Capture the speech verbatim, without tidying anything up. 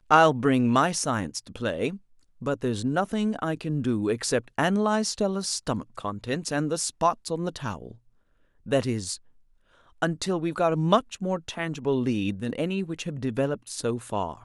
I'll bring my science to play, but there's nothing I can do except analyze Stella's stomach contents and the spots on the towel. That is, until we've got a much more tangible lead than any which have developed so far.